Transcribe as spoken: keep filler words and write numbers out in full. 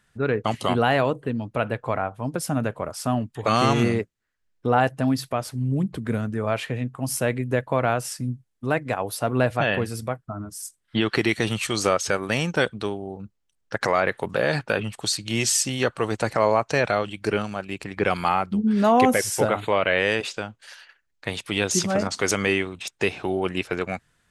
Adorei. Então E pronto. lá é ótimo para decorar. Vamos pensar na decoração, Vamos. porque lá tem um espaço muito grande. Eu acho que a gente consegue decorar assim legal, sabe? Levar É. coisas bacanas. E eu queria que a gente usasse, além da, do, daquela área coberta, a gente conseguisse aproveitar aquela lateral de grama ali, aquele gramado, que pega um pouco a Nossa, floresta, que a gente podia, que assim, fazer vai. umas coisas meio de terror ali, fazer alguma.